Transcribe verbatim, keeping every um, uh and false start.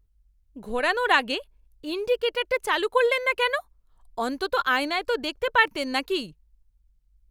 ঘোরানোর আগে ইন্ডিকেটরটা চালু করলেন না কেন? অন্তত আয়নায় তো দেখতে পারতেন নাকি?